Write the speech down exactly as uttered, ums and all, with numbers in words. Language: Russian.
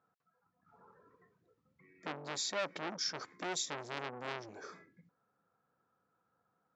пятьдесят лучших песен зарубежных